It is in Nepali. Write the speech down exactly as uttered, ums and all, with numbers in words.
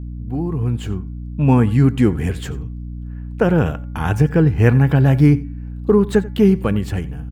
बोर हुन्छु म युट्युब हेर्छु, तर आजकल हेर्नका लागि रोचक केही पनि छैन।